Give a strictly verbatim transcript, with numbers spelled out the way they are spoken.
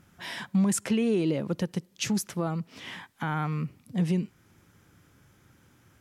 Мы склеили вот это чувство э, вин...